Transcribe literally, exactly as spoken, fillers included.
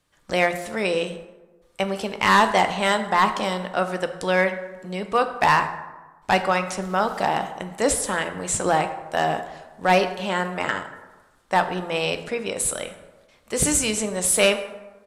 layer three, and we can add that hand back in over the blurred new book back by going to Mocha, and this time we select the right hand mat that we made previously. This is using the same